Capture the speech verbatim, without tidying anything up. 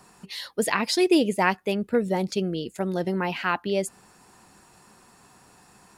was actually the exact thing preventing me from living my happiest